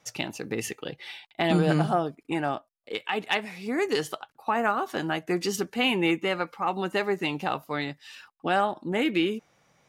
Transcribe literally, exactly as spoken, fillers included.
cancer, basically. And mm-hmm. like, oh, you know, I I hear this quite often. Like they're just a pain. They they have a problem with everything in California. Well, maybe